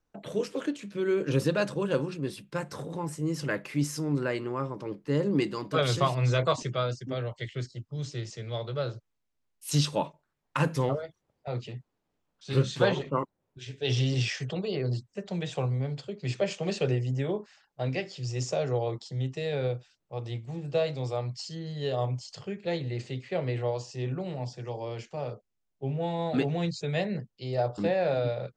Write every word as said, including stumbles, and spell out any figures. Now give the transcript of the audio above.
Trop, je pense que tu peux le. Je sais pas trop, j'avoue, je me suis pas trop renseigné sur la cuisson de l'ail noir en tant que tel, mais dans Ouais, Top mais Chef, enfin, on est d'accord, c'est pas, c'est pas genre quelque chose qui pousse et c'est noir de base. si je crois. Ah Attends, ouais? Ah, ok. Je, je je sais pas, pense, j'ai- hein. j'ai- j'ai- je suis tombé, on est peut-être tombé sur le même truc, mais je sais pas, je suis tombé sur des vidéos, un gars qui faisait ça, genre, euh, qui mettait euh, genre des gousses d'ail dans un petit, un petit truc, là, il les fait cuire, mais genre, c'est long, hein, c'est genre, euh, je sais pas, au moins, au Mais moins une semaine, et après, euh,